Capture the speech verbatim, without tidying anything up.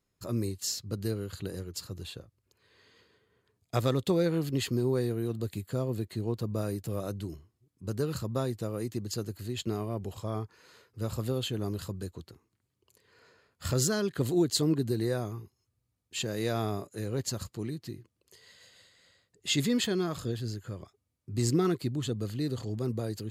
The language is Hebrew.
אמיץ בדרך לארץ חדשה. אבל אותו ערב נשמעו היריות בכיכר וקירות הבית רעדו. בדרך הביתה ראיתי בצד הכביש נערה בוכה והחבר שלה מחבק אותה. חז"ל קבעו את צום גדליה, שהיה רצח פוליטי, שבעים שנה אחרי שזה קרה. בזמן הכיבוש הבבלי וחורבן בית